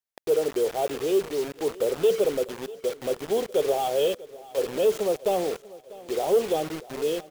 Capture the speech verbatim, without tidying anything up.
व्यवहार है जो उनको डरने पर मजबूर मजबूर कर रहा है। और मैं समझता हूँ कि राहुल गांधी जी ने